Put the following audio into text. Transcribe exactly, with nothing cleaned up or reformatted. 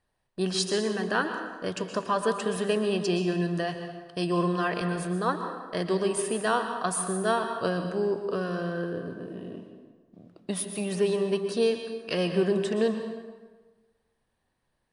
geliştirilmeden e, çok da fazla çözülemeyeceği yönünde e, yorumlar en azından. E, dolayısıyla aslında e, bu e, üst yüzeyindeki e, görüntünün